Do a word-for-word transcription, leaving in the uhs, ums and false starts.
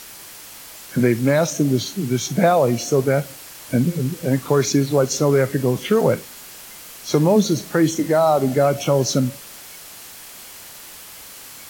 And they've massed in this this valley so that, and, and, and of course the Israelites know they have to go through it. So Moses prays to God, and God tells him,